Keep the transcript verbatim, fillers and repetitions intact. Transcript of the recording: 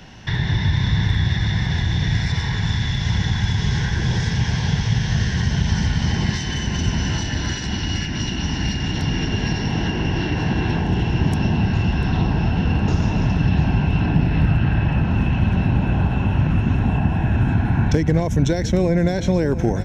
Taking off from Jacksonville International Airport.